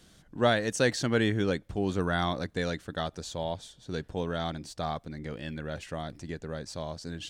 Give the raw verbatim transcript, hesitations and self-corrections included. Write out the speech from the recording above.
Right. It's like somebody who like pulls around, like they like forgot the sauce. So they pull around and stop and then go in the restaurant to get the right sauce. And it's